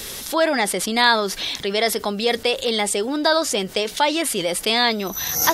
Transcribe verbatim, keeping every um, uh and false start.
fueron asesinados. Rivera se convierte en la segunda docente fallecida este año.